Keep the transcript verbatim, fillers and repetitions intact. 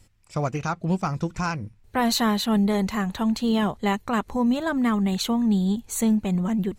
สวัสดีครับคุณผู้ฟังทุกท่านประชาชนเดินทางท่องเที่ยวและกลับภูมิลำเนาในช่วงนี้ซึ่งเป็นวันหยุด